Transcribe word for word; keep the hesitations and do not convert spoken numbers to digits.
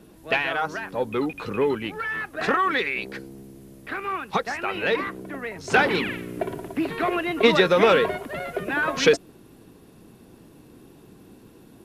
Teraz to był królik. Królik! Chodź, Stanley. Za nim! Idzie do nory. Wszyscy